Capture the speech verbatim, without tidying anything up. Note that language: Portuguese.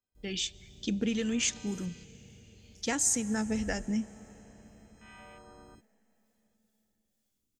que brilha no escuro. Que acende, na verdade, né?